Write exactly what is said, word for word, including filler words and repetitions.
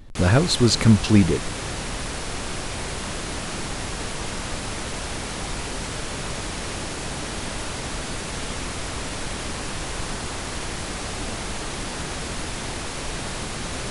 The house was completed.